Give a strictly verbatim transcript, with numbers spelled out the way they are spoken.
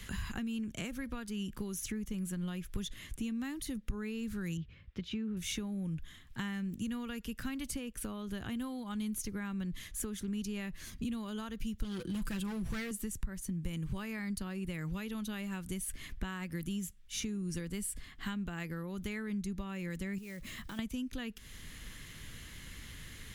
I mean, everybody goes through things in life, but the amount of bravery that you have shown, um, you know, like it kind of takes all the, I know on Instagram and social media, you know, a lot of people look at, oh, where's this person been? Why aren't I there? Why don't I have this bag or these shoes or this handbag, or oh, they're in Dubai or they're here. And I think like